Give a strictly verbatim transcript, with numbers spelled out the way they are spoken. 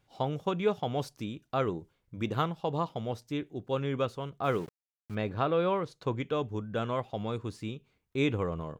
সংসদীয় সমষ্টি আৰু বিধানসভা সমষ্টিৰ উপ-নিৰ্বাচন আৰু মেঘালয়ৰ স্থগিত ভোটদানৰ সময়সূচী এই ধৰণৰ: